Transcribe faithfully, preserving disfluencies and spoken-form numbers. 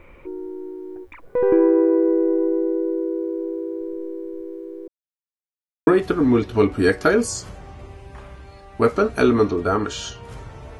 Generator multiple projectiles. Weapon element of damage.